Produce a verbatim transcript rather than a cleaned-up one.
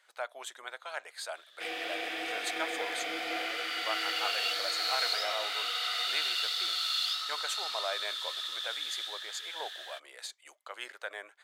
tuhatyhdeksänsataakuusikymmentäkahdeksan brittiläinen Michael Scaffoldsin vanhan amerikkalaisen armeijalaulun Lily the Pink, jonka suomalainen kolmekymmentäviisivuotias elokuvamies Jukka Virtanen